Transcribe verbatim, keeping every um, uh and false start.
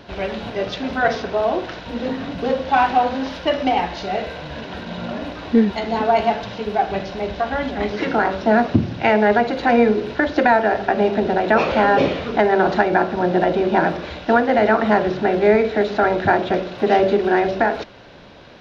It's reversible with pot holders to match it. Hmm. And now I have to figure out what to make for her. Hi, Sue Blackstaff. And I'd like to tell you first about a, an apron that I don't have, and then I'll tell you about the one that I do have. The one that I don't have is my very first sewing project that I did when I was about